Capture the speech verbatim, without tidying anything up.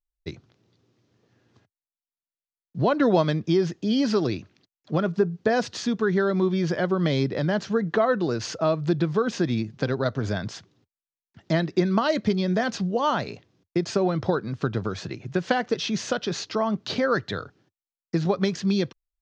Wonder Woman is easily one of the best superhero movies ever made, and that's regardless of the diversity that it represents. And in my opinion, that's why it's so important for diversity. The fact that she's such a strong character is what makes me appreciate